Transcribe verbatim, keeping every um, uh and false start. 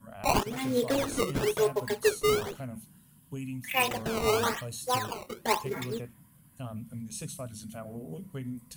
ก่อนหน้านี้ก็รู้สึกเป็นตัวปกติดีใครจะไปรู้ว่าว่าของแบบนั้น